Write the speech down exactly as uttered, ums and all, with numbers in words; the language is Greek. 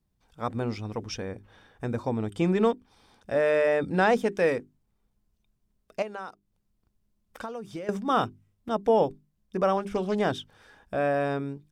αγαπημένους ανθρώπους σε ενδεχόμενο κίνδυνο. Ε, να έχετε ένα καλό γεύμα, να πω, την παραμονή της πρωτοχρονιάς. Ε,